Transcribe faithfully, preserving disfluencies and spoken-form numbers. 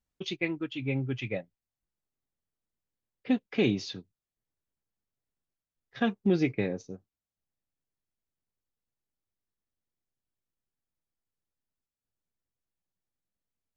Gucci Gang, Gucci Gang, Gucci Gang. Que que é isso? Que raio de música é essa?